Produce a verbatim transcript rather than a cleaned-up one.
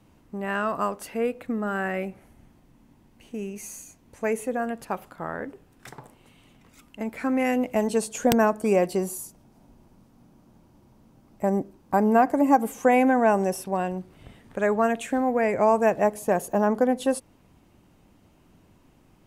Now I'll take my piece, place it on a tough card, and come in and just trim out the edges. And I'm not going to have a frame around this one, but I want to trim away all that excess, and I'm going to just